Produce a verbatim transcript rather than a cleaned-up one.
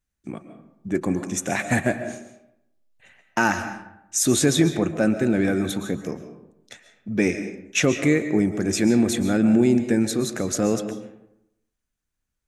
De conductista. A. Suceso importante en la vida de un sujeto. B. Choque o impresión emocional muy intensos causados por...